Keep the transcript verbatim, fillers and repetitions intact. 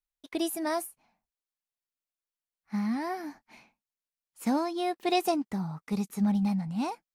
クリスマス。ああ、そういうプレゼントを贈るつもりなのね。